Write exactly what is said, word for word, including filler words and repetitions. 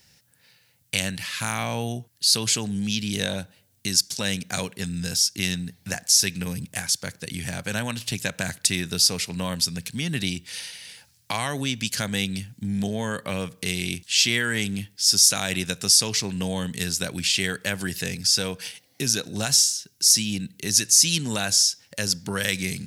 and how social media is playing out in this, in that signaling aspect that you have. And I want to take that back to the social norms in the community. Are we becoming more of a sharing society, that the social norm is that we share everything? So is it less seen, is it seen less as bragging